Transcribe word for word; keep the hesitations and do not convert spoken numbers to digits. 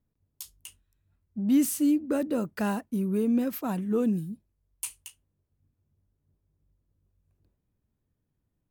Bísí gbọ́dọ̀ ka ìwé mẹ́fà lónìí